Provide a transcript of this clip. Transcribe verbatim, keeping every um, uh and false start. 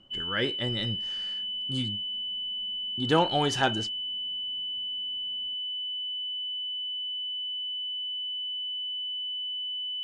right? And and you you don't always have this